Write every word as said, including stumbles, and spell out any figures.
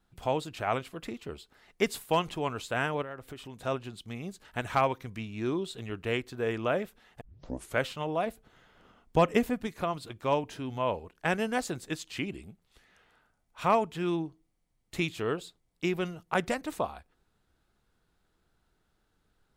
pose a challenge for teachers. It's fun to understand what artificial intelligence means and how it can be used in your day-to-day life and professional life. But if it becomes a go-to mode, and in essence it's cheating, how do teachers even identify